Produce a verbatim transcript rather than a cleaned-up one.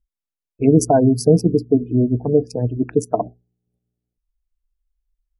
Ele saiu sem se despedir e comerciante de cristal.